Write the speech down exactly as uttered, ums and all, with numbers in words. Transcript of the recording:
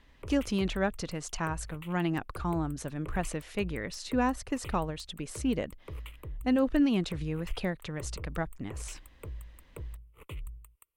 Guilty interrupted his task of running up columns of impressive figures to ask his callers to be seated, and opened the interview with characteristic abruptness.